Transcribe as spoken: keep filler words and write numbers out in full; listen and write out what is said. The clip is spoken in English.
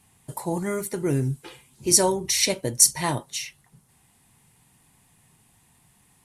the corner of the room, his old shepherd's pouch.